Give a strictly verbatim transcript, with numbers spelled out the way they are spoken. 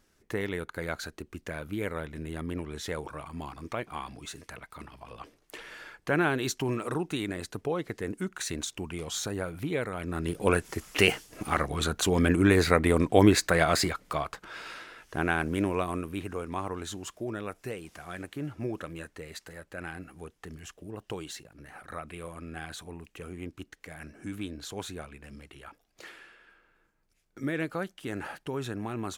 teille, jotka jaksatte pitää vierailini ja minulle seuraa maanantai-aamuisin tällä kanavalla. Tänään istun rutiineista poiketen yksin studiossa ja vierainani olette te, arvoisat Suomen Yleisradion omistaja-asiakkaat. Tänään minulla on vihdoin mahdollisuus kuunnella teitä, ainakin muutamia teistä, ja tänään voitte myös kuulla toisianne. Radio on nääs ollut jo hyvin pitkään hyvin sosiaalinen media. Meidän kaikkien toisen maailmansodan